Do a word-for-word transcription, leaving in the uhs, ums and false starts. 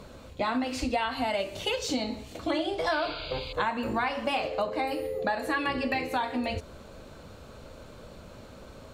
Y'all make sure y'all have that kitchen cleaned up. I'll be right back, okay? By the time I get back so I can make